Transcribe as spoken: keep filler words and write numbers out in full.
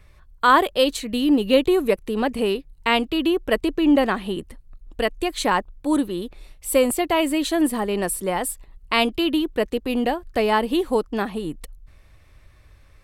RHD negative व्यक्तीमध्ये anti D प्रतिपिंड नाहीत, प्रत्यक्षात पूर्वी सेन्सटायझेशन झाले नसल्यास अँटी डी प्रतिपिंड तयारही होत नाहीत.